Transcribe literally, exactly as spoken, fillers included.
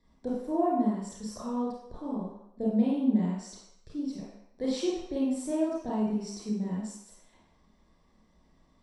The foremast was called Paul, the mainmast Peter. The ship being sailed by these two masts